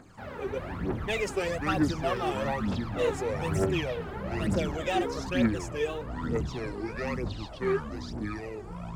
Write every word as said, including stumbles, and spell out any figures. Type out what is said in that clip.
The biggest thing that pops in my mind is it's steel. And so we got to protect the steel. And so we got to protect the steel.